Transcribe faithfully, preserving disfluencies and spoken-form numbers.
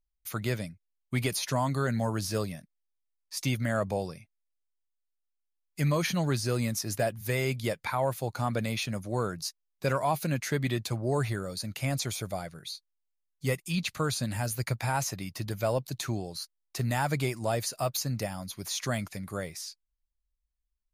forgiving, we get stronger and more resilient. Steve Maraboli. Emotional resilience is that vague yet powerful combination of words that are often attributed to war heroes and cancer survivors. Yet each person has the capacity to develop the tools to navigate life's ups and downs with strength and grace.